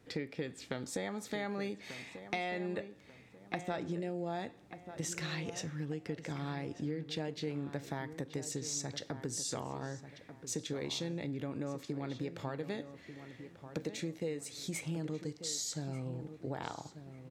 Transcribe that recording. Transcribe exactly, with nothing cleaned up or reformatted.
two kids from Sam's family. And I thought, you know what? This guy is a really good guy. You're judging the fact that this is such a bizarre situation and you don't know if you want to be a part of it. But the truth is, he's handled it so well.